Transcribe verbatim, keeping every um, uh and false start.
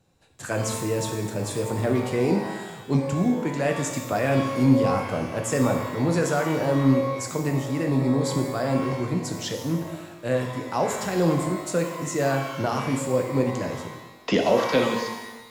Transfers, für den Transfer von Harry Kane. Und du begleitest die Bayern in Japan. Erzähl mal, man muss ja sagen, ähm, es kommt ja nicht jeder in den Genuss, mit Bayern irgendwo hinzuchatten. Äh, die Aufteilung im Flugzeug ist ja nach wie vor immer die gleiche. Die Aufteilung ist